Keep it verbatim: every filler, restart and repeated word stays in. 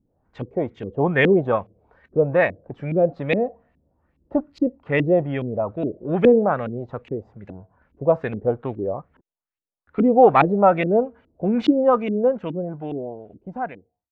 적혀 있죠. 좋은 내용이죠. 그런데 그 중간쯤에 특집 게재 비용이라고 오백만 원이 적혀 있습니다. 부가세는 별도고요. 그리고 마지막에는 공신력 있는 조선일보 기사를